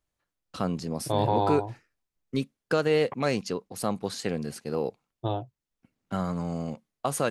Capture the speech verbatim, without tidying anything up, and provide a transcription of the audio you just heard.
感じますね。僕、あ日課で毎日お、お散歩してるんですけど、あ、はい。あのー朝